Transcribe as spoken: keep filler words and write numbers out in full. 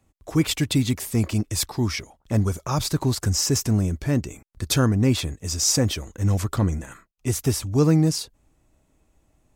Quick strategic thinking is crucial, and with obstacles consistently impending, determination is essential in overcoming them. It's this willingness